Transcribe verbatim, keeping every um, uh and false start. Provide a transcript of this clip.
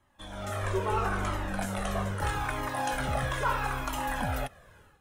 出发。